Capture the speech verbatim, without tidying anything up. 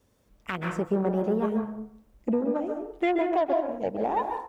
อ่านหนังสือพิมพ์วันนี้หรือยังรู้ไหมเรื่องนั้นกลายเป็นใหญ่ไปแล้ว